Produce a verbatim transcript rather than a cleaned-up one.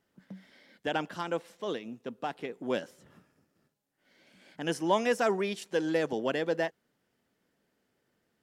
that I'm kind of filling the bucket with. And as long as I reach the level, whatever that